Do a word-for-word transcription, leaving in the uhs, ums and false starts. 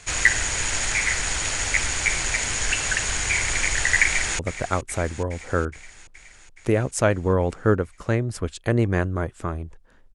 That the outside world heard. The outside world heard of claims which any man might find,